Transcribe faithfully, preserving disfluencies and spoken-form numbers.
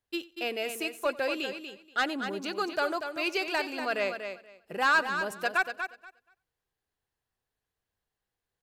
ती N S सीक फटयली आनी म्हजी गुंतवणूक पेजेक लागली मरे. राग मस्तकाक